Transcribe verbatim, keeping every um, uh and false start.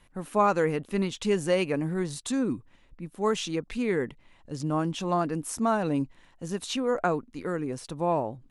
Her father had finished his egg and hers too, before she appeared, as nonchalant and smiling as if she were out the earliest of all.